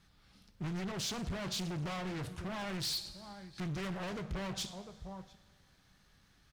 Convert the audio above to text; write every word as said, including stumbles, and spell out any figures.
And you know, some parts of the body of Christ condemn other parts